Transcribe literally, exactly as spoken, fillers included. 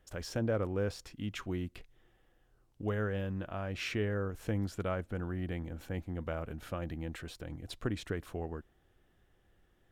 I send out a list each week wherein I share things that I've been reading and thinking about and finding interesting. It's pretty straightforward.